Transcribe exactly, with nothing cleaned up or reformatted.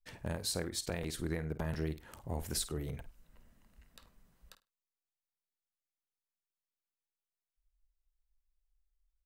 uh, so it stays within the boundary of the screen.